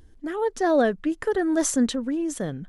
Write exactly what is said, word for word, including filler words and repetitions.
Now, Adela, be good and listen to reason.